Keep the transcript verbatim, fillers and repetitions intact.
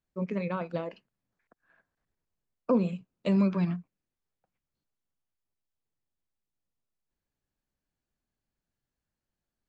Tengo que salir a bailar. Uy, es muy bueno.